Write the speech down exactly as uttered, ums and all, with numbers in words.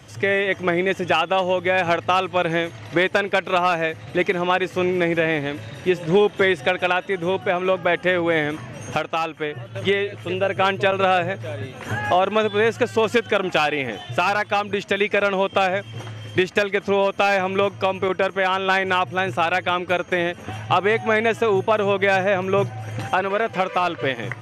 इसके एक महीने से ज़्यादा हो गया है, हड़ताल पर हैं, वेतन कट रहा है लेकिन हमारी सुन नहीं रहे हैं। इस धूप पे, इस कड़कड़ाती धूप पे हम लोग बैठे हुए हैं हड़ताल पे। ये सुंदरकांड चल रहा है और मध्य प्रदेश के शोषित कर्मचारी हैं। सारा काम डिजिटलीकरण होता है, डिजिटल के थ्रू होता है। हम लोग कंप्यूटर पे ऑनलाइन ऑफलाइन सारा काम करते हैं। अब एक महीने से ऊपर हो गया है, हम लोग अनवरत हड़ताल पे हैं।